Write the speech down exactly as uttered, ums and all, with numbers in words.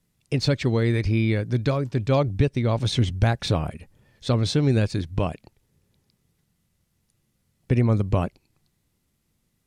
in such a way that he uh, the dog the dog bit the officer's backside. So I'm assuming that's his butt. Bit him on the butt.